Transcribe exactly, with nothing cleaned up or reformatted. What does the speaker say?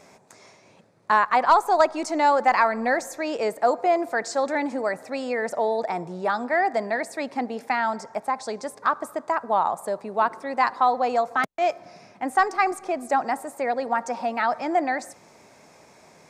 Uh, I'd also like you to know that our nursery is open for children who are three years old and younger. The nursery can be found, it's actually just opposite that wall. So if you walk through that hallway, you'll find it. And sometimes kids don't necessarily want to hang out in the nursery.